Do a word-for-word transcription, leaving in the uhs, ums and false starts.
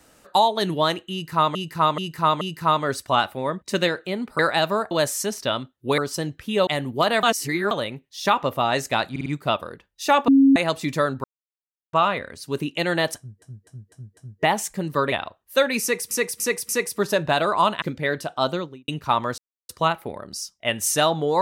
all-in-one e-com e-com e-com e-commerce platform to their in-wherever O S system, where's in P O and whatever you're selling, Shopify's got you, you covered. Shopify helps you turn buyers with the internet's best converting out. thirty-six percent better on compared to other leading commerce platforms. And sell more